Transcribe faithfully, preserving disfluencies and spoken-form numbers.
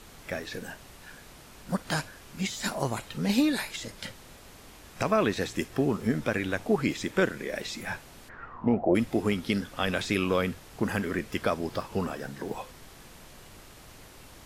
käisenä. Mutta missä ovat mehiläiset? Tavallisesti puun ympärillä kuhisi pörriäisiä. Niin kuin puhuinkin aina silloin, kun hän yritti kavuta hunajan luo.